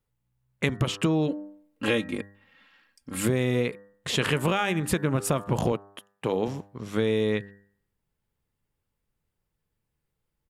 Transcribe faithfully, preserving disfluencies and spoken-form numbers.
הם פשטו רגל. וכשחברה היא נמצאת במצב פחות טוב, ו...